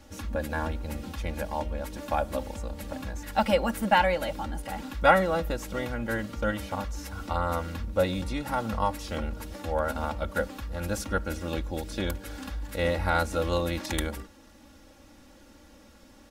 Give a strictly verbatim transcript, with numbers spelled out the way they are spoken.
But now you can change it all the way up to five levels of brightness. Okay, what's the battery life on this guy? Battery life is three hundred thirty shots, um, but you do have an option for uh, a grip, and this grip is really cool too. It has the ability to